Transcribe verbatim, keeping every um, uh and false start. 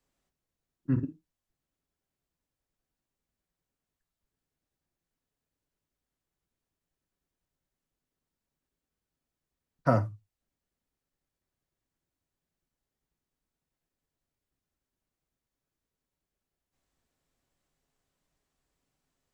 Hı hı. Ha.